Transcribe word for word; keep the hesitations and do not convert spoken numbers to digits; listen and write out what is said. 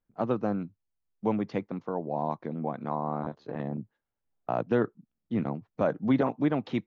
other than when we take them for a walk and whatnot. And uh, they're, you know, but we don't we don't keep